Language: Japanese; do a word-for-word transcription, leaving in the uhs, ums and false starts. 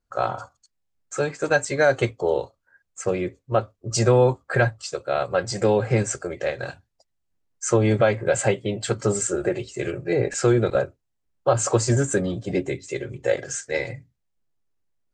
か、そういう人たちが結構、そういう、まあ、自動クラッチとか、まあ、自動変速みたいな、そういうバイクが最近ちょっとずつ出てきてるんで、そういうのが、まあ、少しずつ人気出てきてるみたいですね。